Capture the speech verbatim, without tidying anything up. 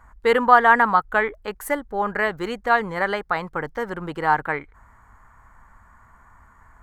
பெரும்பாலான மக்கள் எக்செல் போன்ற விரிதாள் நிரலைப் பயன்படுத்த விரும்புகிறார்கள்.